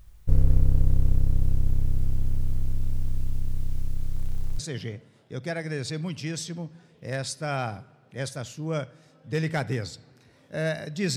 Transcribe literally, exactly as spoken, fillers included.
C G. Eu quero agradecer muitíssimo esta, esta sua delicadeza. É, diz